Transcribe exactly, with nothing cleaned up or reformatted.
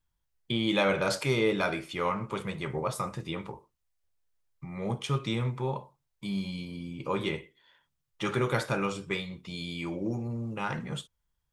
Y la verdad es que la adicción pues me llevó bastante tiempo, mucho tiempo y oye, yo creo que hasta los veintiún años.